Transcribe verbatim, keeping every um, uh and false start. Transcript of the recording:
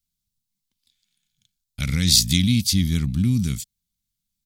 Разделите верблюдов